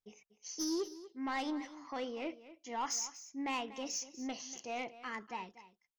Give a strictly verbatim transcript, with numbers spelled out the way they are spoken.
Hi mae'n hwyr dros megis milltir adeg.